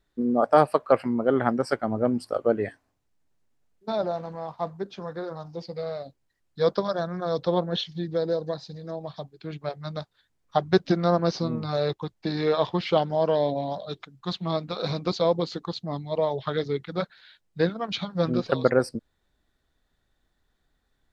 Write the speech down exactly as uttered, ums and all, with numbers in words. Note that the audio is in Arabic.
من وقتها افكر في مجال الهندسه كمجال مستقبلي يعني. لا لا، انا ما حبيتش مجال الهندسه ده. يعتبر يعني انا يعتبر ماشي فيه بقى لي اربع سنين وما حبيتهوش بامانه. حبيت ان انا مثلا مم. آه، كنت اخش عماره، قسم هند- هندسه، اه بس قسم عماره او حاجه زي كده، لان انا مش حابب هندسه بتحب اصلا. الرسم؟